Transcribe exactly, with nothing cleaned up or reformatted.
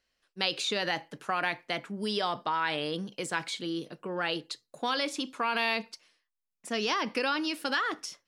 make sure that the product that we are buying is actually a great quality product. So yeah, good on you for that.